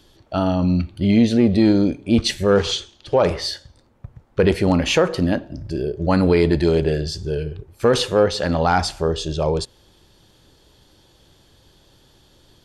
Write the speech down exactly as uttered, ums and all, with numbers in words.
um, you usually do each verse twice. But if you want to shorten it, the one way to do it is the first verse and the last verse is always